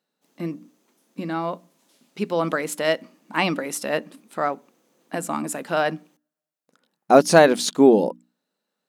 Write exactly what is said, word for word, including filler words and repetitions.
And, you know, people embraced it. I embraced it for a, as long as I could. Outside of school,